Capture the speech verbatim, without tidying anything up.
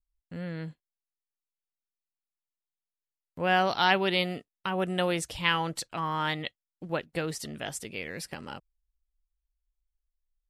Hmm. Well, I wouldn't. I wouldn't always count on what ghost investigators come up.